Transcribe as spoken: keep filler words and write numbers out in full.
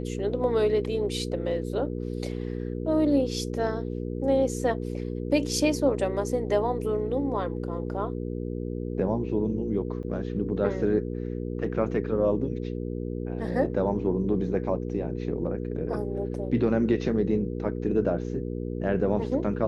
düşünüyordum ama öyle değilmiş işte mevzu. Öyle işte. Neyse. Peki şey soracağım ben, senin devam zorunluluğun var mı kanka? Devam zorunluluğum yok. Ben şimdi bu Hı. dersleri tekrar tekrar aldığım için Hı hı. e, devam zorunluluğu bizde kalktı yani şey olarak. E, bir Anladım. dönem geçemediğin takdirde dersi eğer Hı hı. devamsızlıktan